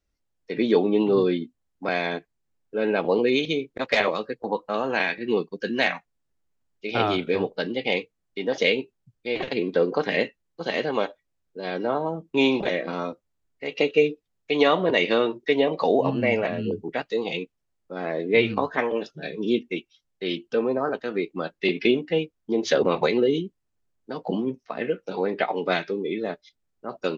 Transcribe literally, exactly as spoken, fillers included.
Thì ví dụ như người mà lên làm quản lý cấp cao ở cái khu vực đó là cái người của tỉnh nào, chẳng hạn gì À, về một tỉnh chẳng hạn, thì nó sẽ gây ra hiện tượng có thể có thể thôi mà, là nó nghiêng về ờ, cái cái cái cái nhóm cái này hơn, cái nhóm cũ ông đang ừm, là người ừm, phụ trách chẳng hạn, và gây khó ừm, khăn hoặc là như thì thì tôi mới nói là cái việc mà tìm kiếm cái nhân sự mà quản lý nó cũng phải rất là quan trọng, và tôi nghĩ là nó cần